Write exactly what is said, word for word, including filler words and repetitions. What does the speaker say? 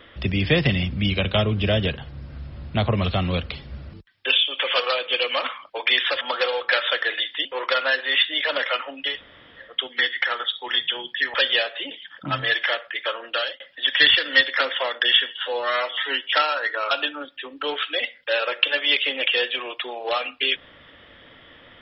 Tibiifeetini biyyi gargaaruu jira jedha. Naakor malkaan nu erge. Dastuu Tafarraa jedhama. Ogeessa magara waggaa sagaliiti. Orgaanaayizeeshinii kana kan hundee utuu meedikaal iskuulii jiruutti fayyaati. Ameerikaatti kan hundaa'e. Education Medical Foundation for Africa egaa haalli nuti hundoofne rakkina biyya keenya keessa jiruutu waan beeku.